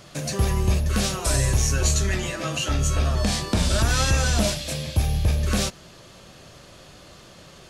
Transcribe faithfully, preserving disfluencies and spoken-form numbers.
Too many cries, there's too many emotions. Oh.